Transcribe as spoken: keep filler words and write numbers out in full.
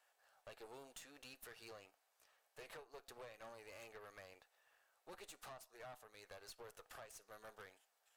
like a wound too deep for healing. Van Cote looked away, and only the anger remained. "What could you possibly offer me that is worth the price of remembering?"